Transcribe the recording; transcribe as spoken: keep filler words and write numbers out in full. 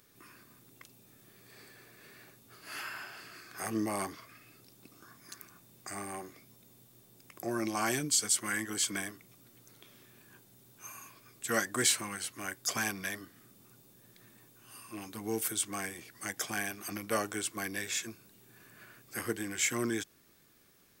I'm uh, um, Oren Lyons, that's my English name. Joat Guisho is my clan name. Uh, the Wolf is my, my clan. Onondaga is my nation. The Haudenosaunee is